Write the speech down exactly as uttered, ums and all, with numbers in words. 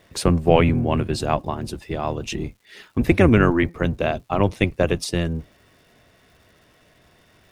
on volume one of his Outlines of Theology. I'm thinking I'm going to reprint that. I don't think that it's in